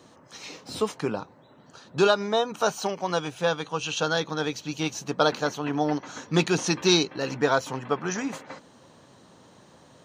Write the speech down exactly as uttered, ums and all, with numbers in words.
Sauf que là, de la même façon qu'on avait fait avec Rosh Hashanah et qu'on avait expliqué que c'était pas la création du monde, mais que c'était la libération du peuple juif,